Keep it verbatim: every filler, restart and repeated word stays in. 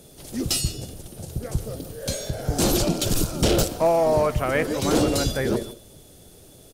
Oh, otra vez, comando noventa y dos.